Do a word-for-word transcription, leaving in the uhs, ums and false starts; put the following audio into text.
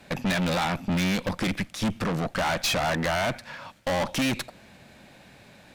nem látni a klip kiprovokáltságát, a két